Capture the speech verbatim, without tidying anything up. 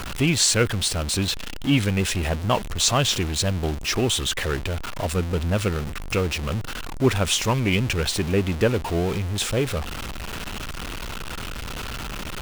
These circumstances, even if he had not precisely resembled Chaucer's character of a benevolent clergyman, would have strongly interested Lady Delacour in his favour.